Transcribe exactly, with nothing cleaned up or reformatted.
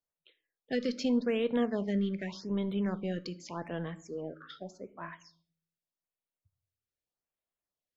Roeddet ti'n dweud na fydden ni'n gallu mynd i nofio dydd Sadwrn nes Sul achos ei gwell.